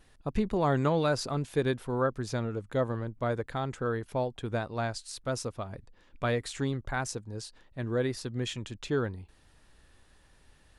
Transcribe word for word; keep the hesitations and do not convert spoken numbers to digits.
A people are no less unfitted for representative government by the contrary fault to that last specified, by extreme passiveness and ready submission to tyranny.